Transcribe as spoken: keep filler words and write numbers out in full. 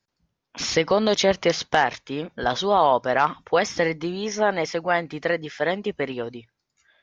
Secondo certi esperti, la sua opera può essere divisa nei seguenti tre differenti periodi.